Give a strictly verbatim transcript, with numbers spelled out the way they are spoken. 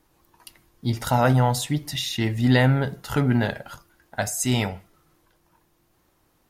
Il travailla ensuite chez Wilhelm Trübner à Séeon.